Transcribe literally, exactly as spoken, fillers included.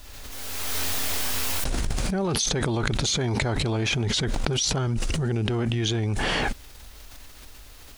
Now let's take a look at the same calculation, except this time we're going to do it using